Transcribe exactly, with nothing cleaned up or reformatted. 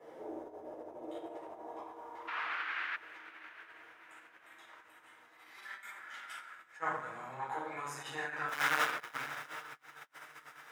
Schau, dann machen wir mal gucken, was sich hier hinterher.